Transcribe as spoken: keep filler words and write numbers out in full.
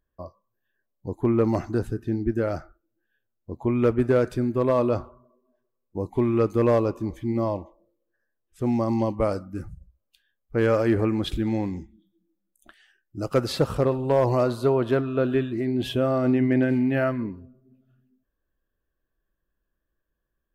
وكل محدثة بدعة وكل بدعة ضلالة وكل ضلالة في النار. ثم أما بعد، فيا أيها المسلمون، لقد سخر الله عز وجل للإنسان من النعم